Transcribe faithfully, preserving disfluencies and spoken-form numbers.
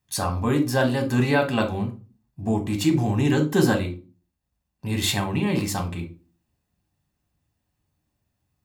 चांबळीत जाल्ल्या दर्याक लागून बोटीची भोंवडी रद्द जाली, निर्शेवणी आयली सामकी.